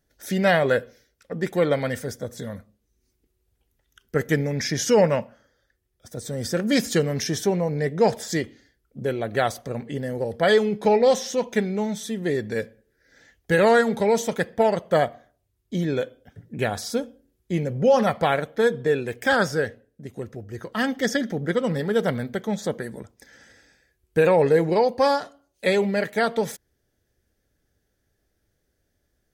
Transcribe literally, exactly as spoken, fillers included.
finale di quella manifestazione, perché non ci sono stazioni di servizio, non ci sono negozi della Gazprom in Europa. È un colosso che non si vede, però è un colosso che porta il gas in buona parte delle case di quel pubblico, anche se il pubblico non è immediatamente consapevole. Però l'Europa è un mercato